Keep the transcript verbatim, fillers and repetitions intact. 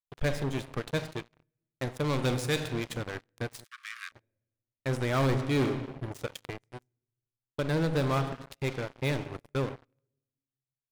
The passengers protested, and some of them said to each other, "That's too bad," as they always do in such cases, but none of them offered to take a hand with Philip.